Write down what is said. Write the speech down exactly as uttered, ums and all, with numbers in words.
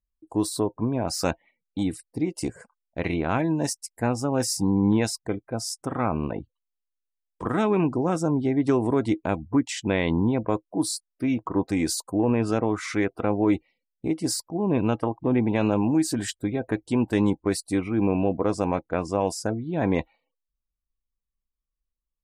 кусок мяса. И в-третьих, реальность казалась несколько странной. Правым глазом я видел вроде обычное небо, кусты, крутые склоны, заросшие травой. Эти склоны натолкнули меня на мысль, что я каким-то непостижимым образом оказался в яме.